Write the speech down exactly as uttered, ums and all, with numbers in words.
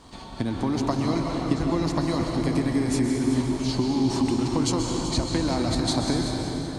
en el pueblo español, y es el pueblo español el que tiene que decidir su futuro. Es por eso que se apela a la sensatez